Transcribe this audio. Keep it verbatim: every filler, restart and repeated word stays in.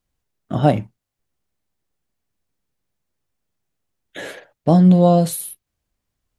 あ、はい。バンドは、